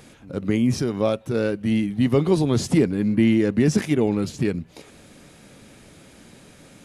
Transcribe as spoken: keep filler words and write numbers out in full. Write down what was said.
uh, mense wat uh, die, die winkels ondersteun en die uh, besighede ondersteun.